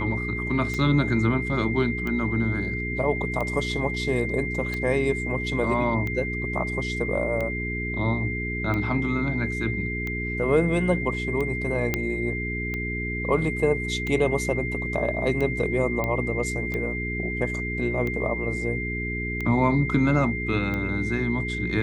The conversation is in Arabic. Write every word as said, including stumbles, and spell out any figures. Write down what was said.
لو ما خ- كنا خسرنا كان زمان فرق بوينت بيننا وبين الريال. لا، وكنت هتخش ماتش الانتر خايف، وماتش مدريد اه بالذات كنت هتخش تبقى. اه يعني الحمد لله ان احنا كسبنا. طب بما انك برشلوني كده يعني، قول لي كده تشكيلة مثلا انت كنت عاي- عايز نبدأ بيها النهاردة مثلا كده، وكيف خطة اللعب تبقى عاملة ازاي؟ هو ممكن نلعب آه، زي ماتش